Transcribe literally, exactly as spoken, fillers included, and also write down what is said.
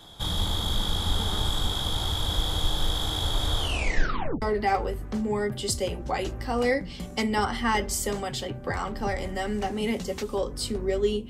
Started out with more of just a white color and not had so much like brown color in them. That made it difficult to really